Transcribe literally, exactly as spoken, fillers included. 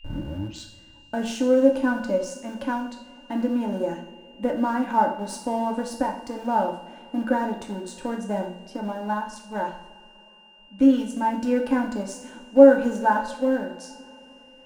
Assure the Countess and Count and Amelia that my heart was full of respect and love and gratitude towards them till my last breath. These, my dear Countess, were his last words.